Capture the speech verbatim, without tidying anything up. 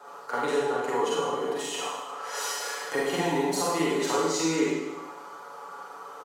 가기 전에 함께 오죠. 이런 뜻이죠. 백희리님, 서디, 저희 집